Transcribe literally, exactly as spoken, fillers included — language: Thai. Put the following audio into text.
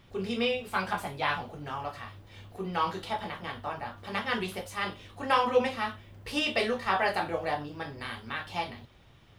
คุณพี่ไม่ฟังคำสัญญาของคุณน้องแล้วค่ะคุณน้องคือแค่พนักงานต้อนรับพนักงานรีเซพชันคุณน้องรู้ไหมคะพี่เป็นลูกค้าประจำโรงแรมนี้มันนานมากแค่ไหน